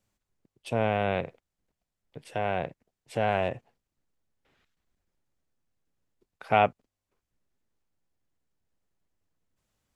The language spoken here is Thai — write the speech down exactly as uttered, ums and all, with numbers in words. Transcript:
ใช่ใช่ใช่ครับ